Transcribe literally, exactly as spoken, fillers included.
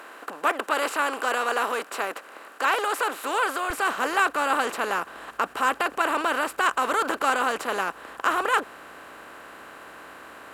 बड्ड परेशान करऽ वाला होइत छथि। काल्हि ओ सब जोर जोर से हल्ला कऽ रहल छलाह आ फाटक पर हमर रास्ता अवरुद्ध कऽ रहल छलाह आ हमरा